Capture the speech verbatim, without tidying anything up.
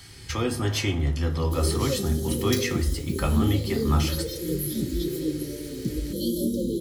Большое значение для долгосрочной устойчивости экономики наших стран.